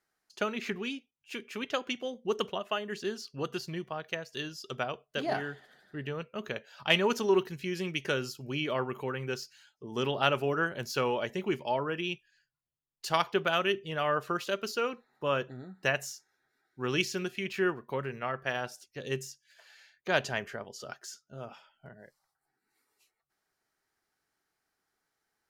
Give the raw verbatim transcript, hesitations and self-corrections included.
Tony, should we should, should we tell people what the Plot Finders is? What this new podcast is about that yeah. we're we're doing? Okay. I know it's a little confusing because we are recording this a little out of order, and so I think we've already talked about it in our first episode, but mm-hmm. that's released in the future, recorded in our past. It's God, time travel sucks. Ugh, all right.